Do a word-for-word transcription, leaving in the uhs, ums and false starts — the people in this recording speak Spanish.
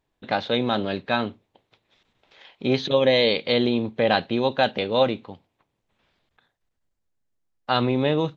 el caso de Immanuel Kant, y sobre el imperativo categórico. A mí me gusta